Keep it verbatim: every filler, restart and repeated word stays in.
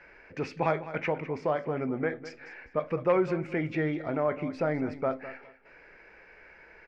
despite a tropical cyclone in the mix. But for those in Fiji, I know I keep saying this, but